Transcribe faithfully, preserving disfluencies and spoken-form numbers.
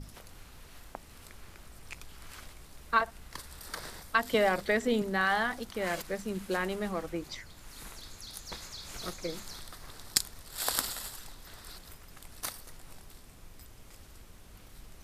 A, a quedarte sin nada y quedarte sin plan y mejor dicho. Ok.